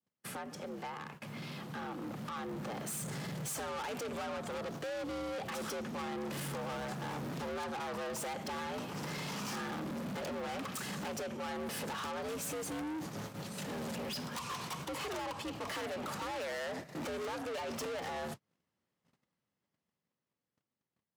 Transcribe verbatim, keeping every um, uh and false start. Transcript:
front and back um, on this. So I did one with a little baby. I did one for um, the Love Our Rosette die. Um, but anyway, I did one for the holiday season. So here's one. We've had a lot of people kind of inquire. They love the idea of